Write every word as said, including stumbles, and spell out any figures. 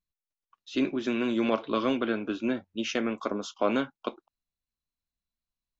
Син үзеңнең юмартлыгың белән безне, ничә мең кырмысканы, кот